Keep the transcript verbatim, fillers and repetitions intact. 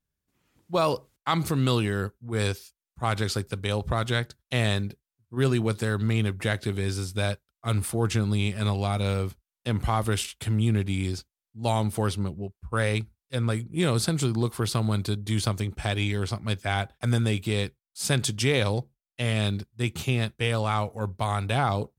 Well, I'm familiar with projects like the Bail Project, and really what their main objective is, is that unfortunately in a lot of impoverished communities, law enforcement will prey and like, you know, essentially look for someone to do something petty or something like that. And then they get sent to jail and they can't bail out or bond out